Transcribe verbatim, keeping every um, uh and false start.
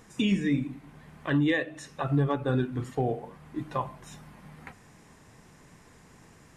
Easy, and yet I've never done it before, he thought.